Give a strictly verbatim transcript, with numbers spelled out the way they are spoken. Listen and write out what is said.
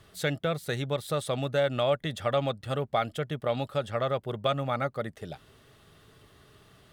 Centre ସେହି ବର୍ଷ ସମୁଦାୟ ନଅଟି ଝଡ଼ ମଧ୍ୟରୁ ପାଞ୍ଚଟି ପ୍ରମୁଖ ଝଡ଼ର ପୂର୍ବାନୁମାନ କରିଥିଲା ।